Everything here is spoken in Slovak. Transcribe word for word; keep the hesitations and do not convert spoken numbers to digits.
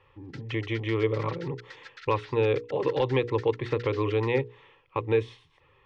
Gigi Liverarenu vlastne odmietlo podpísať predĺženie a dnes